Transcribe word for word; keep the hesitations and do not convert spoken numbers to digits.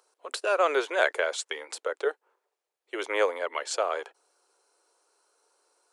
"What's that on his neck?" asked the inspector. He was kneeling at my side.